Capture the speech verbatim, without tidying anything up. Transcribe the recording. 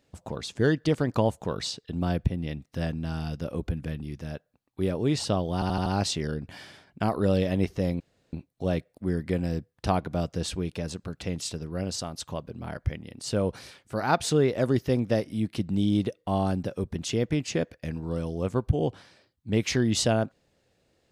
golf course. Very different golf course, in my opinion, than uh, the open venue that we at least saw last year, and not really anything like we're going to talk about this week as it pertains to the Renaissance Club, in my opinion. So for absolutely everything that you could need on the Open Championship and Royal Liverpool, make sure you sign up